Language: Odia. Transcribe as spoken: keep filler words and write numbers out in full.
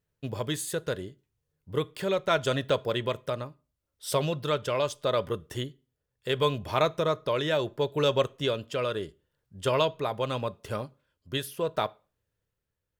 ଭବିଷ୍ୟତରେ, ବୃକ୍ଷଲତା ଜନିତ ପରିବର୍ତ୍ତନ, ସମୁଦ୍ର ଜଳସ୍ତର ବୃଦ୍ଧି ଏବଂ ଭାରତର ତଳିଆ ଉପକୂଳବର୍ତ୍ତୀ ଅଞ୍ଚଳରେ ଜଳପ୍ଲାବନ ମଧ୍ୟ ବିଶ୍ୱ ତାପମାତ୍ରା